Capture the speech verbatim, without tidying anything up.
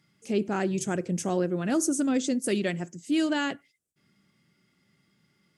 keeper, you try to control everyone else's emotions so you don't have to feel that.